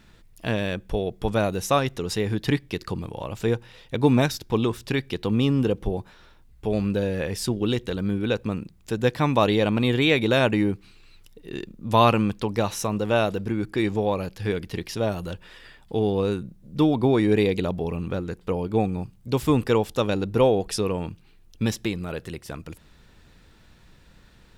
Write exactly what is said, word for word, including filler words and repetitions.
eh, på, på vädersajter och se hur trycket kommer vara. För jag, jag går mest på lufttrycket och mindre på, på om det är soligt eller mulet. Men, för det kan variera, men i regel är det ju varmt och gassande väder brukar ju vara ett högtrycksväder. Och då går ju regelabborren väldigt bra igång. Och då funkar det ofta väldigt bra också då, med spinnare till exempel.